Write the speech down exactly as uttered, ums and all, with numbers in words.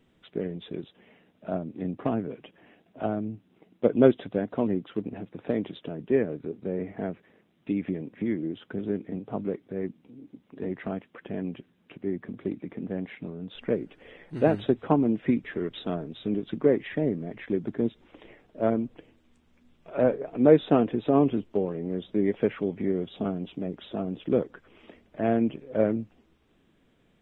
experiences um, in private. Um, but most of their colleagues wouldn't have the faintest idea that they have deviant views, because in, in public they they try to pretend to be completely conventional and straight. Mm-hmm. That's a common feature of science, and it's a great shame, actually, because um, uh, most scientists aren't as boring as the official view of science makes science look. And um,